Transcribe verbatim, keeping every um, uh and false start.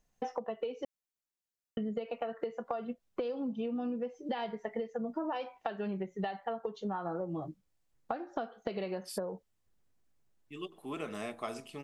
competência de dizer que aquela criança pode ter um dia uma universidade. Essa criança nunca vai fazer universidade se ela continuar na Alemanha. Olha só que segregação. Que loucura, né? Quase que um